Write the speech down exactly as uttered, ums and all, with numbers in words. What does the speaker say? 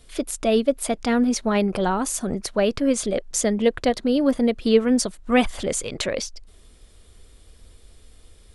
Fitzdavid set down his wine-glass on its way to his lips and looked at me with an appearance of breathless interest.